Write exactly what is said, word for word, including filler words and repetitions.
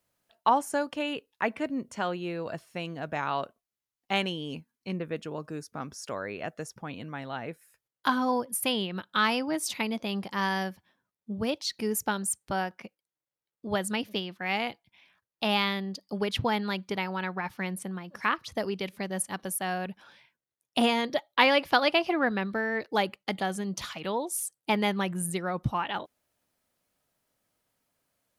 Also, Kate, I couldn't tell you a thing about any individual Goosebumps story at this point in my life. Oh, same. I was trying to think of which Goosebumps book was my favorite and which one like did I want to reference in my craft that we did for this episode. And I like felt like I could remember like a dozen titles and then like zero plot elements.